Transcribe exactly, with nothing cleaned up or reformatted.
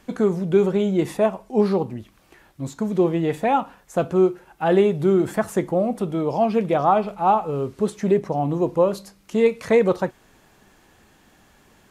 Ce que vous devriez faire aujourd'hui. Donc ce que vous devriez faire, ça peut aller de faire ses comptes, de ranger le garage à euh, postuler pour un nouveau poste, qui est créer votre activité.